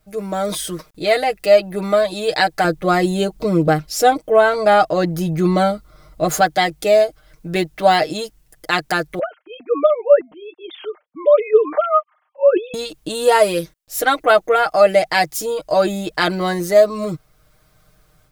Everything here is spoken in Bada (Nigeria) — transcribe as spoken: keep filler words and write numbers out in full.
Jumansu yeleke juma yi akatwa ye kungba sankroa nga odi juma ofatake betwa yi akatwa yi juma ngodi isu moyuma oyi iyaye sankroa kra ole ati oyi anonze mu